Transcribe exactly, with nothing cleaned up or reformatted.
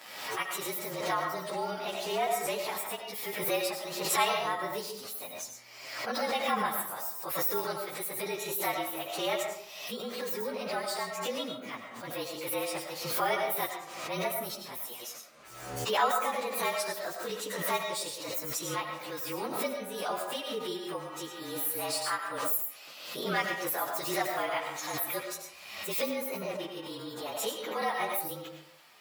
Aktivistin mit Down-Syndrom erklärt, welche Aspekte für gesellschaftliche Teilhabe wichtig sind. Und Rebecca Maspers, Professorin für Disability Studies, erklärt, wie Inklusion in Deutschland gelingen kann und welche gesellschaftlichen Folgen es hat, wenn das nicht passiert. Die Ausgabe der Zeitschrift aus Politik und Zeitgeschichte zum Thema Inklusion finden Sie auf w w w punkt d e slash apuls. Wie immer gibt es auch zu dieser Folge ein Transkript. Sie finden es in der B P B-Mediathek oder als Link